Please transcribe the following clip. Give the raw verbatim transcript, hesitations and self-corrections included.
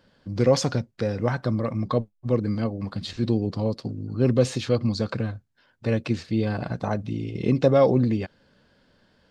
الدراسة كانت الواحد كان مر- مكبر دماغه وما كانش فيه ضغوطات، وغير بس شوية مذاكرة تركز فيها هتعدي. انت بقى قول لي يعني.